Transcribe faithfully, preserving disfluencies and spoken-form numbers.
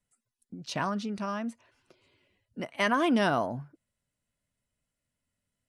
challenging times. And I know